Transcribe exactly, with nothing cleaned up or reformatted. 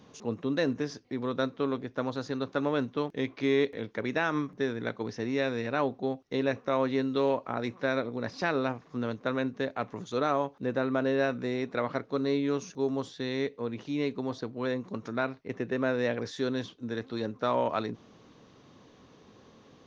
contundentes y por lo tanto lo que estamos haciendo hasta el momento es que el capitán de la comisaría de Arauco, él ha estado yendo a dictar algunas charlas fundamentalmente al profesorado de tal manera de trabajar con ellos cómo se origina y cómo se pueden controlar este tema de agresiones del estudiantado al